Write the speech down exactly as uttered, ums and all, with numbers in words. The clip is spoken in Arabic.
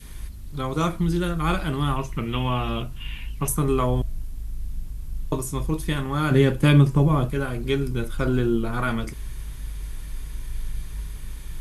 لو تعرف مزيل العرق انواع اصلا، اللي هو اصلا لو بس المفروض في انواع اللي هي بتعمل طبقه كده على الجلد تخلي العرق ما